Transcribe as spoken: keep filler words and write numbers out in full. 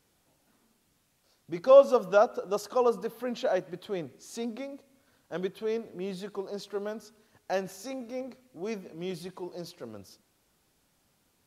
Because of that, the scholars differentiate between singing and between musical instruments and singing with musical instruments.